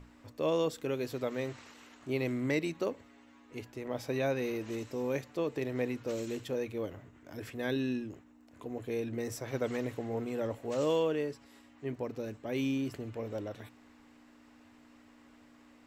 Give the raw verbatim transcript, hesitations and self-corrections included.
todos. Creo que eso también tiene mérito. Este, más allá de, de todo esto, tiene mérito el hecho de que, bueno, al final como que el mensaje también es como unir a los jugadores, no importa del país, no importa la región.